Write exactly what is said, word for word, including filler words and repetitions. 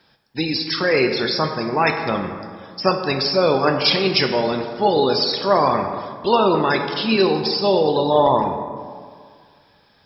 These trades are something like them, something so unchangeable and full as strong, blow my keeled soul along.